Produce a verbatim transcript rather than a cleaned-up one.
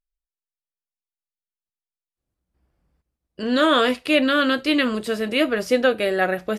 No, es que no, no tiene mucho sentido, pero siento que la respuesta